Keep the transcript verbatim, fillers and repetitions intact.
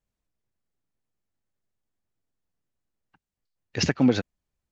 Esta conversación